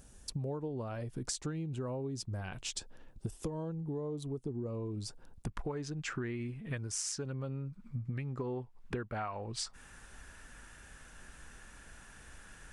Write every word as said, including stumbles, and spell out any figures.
It's mortal life. Extremes are always matched. The thorn grows with the rose. The poison tree and the cinnamon mingle their boughs.